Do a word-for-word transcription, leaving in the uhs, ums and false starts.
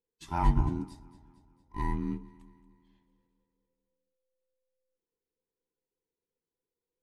Schreinerhund. Ähm,